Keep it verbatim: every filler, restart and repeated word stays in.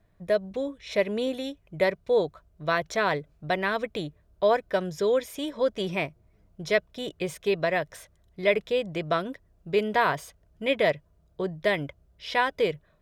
दब्बू शर्मीली, डरपोक, वाचाल, बनावटी, और कमज़ोर सी होती हैं, जबकि इसके बरक्स, लड़के दिबंग, बिंदास, निडर, उद्दंड, शातिर